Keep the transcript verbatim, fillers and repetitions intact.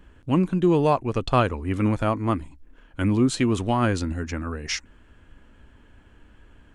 One can do a lot with a title even without money, and Lucy was wise in her generation.